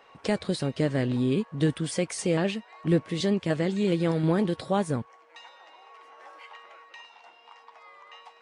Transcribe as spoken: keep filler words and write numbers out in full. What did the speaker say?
quatre cents cavaliers, de tout sexe et âge, le plus jeune cavalier ayant moins de trois ans.